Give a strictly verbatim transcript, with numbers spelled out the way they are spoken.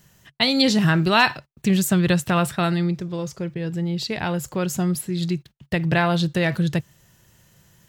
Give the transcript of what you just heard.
ani nie, že hanbila, tým, že som vyrastala s chalanmi, mi to bolo skôr prirodzenejšie, ale skôr som si vždy tak brala, že to je akože tak